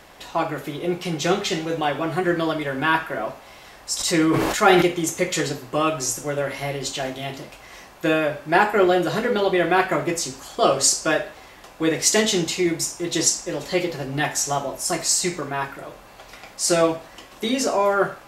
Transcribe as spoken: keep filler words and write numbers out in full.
photography in conjunction with my one hundred millimeter macro to try and get these pictures of bugs where their head is gigantic. The macro lens, one hundred millimeter macro, gets you close, but with extension tubes, it just, it'll take it to the next level. It's like super macro. So these are